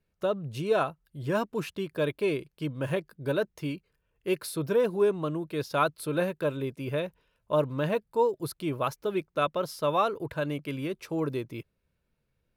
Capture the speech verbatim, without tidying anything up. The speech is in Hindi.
तब जिया, यह पुष्टि करके कि महक गलत थी, एक सुधरे हुए मनु के साथ सुलह कर लेती है और महक को उसकी वास्तविकता पर सवाल उठाने के लिए छोड़ देती है।